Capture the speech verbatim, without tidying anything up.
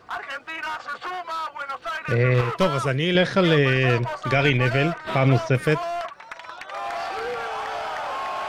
טוב, אז אני אלך על גארי נבל פעם נוספת.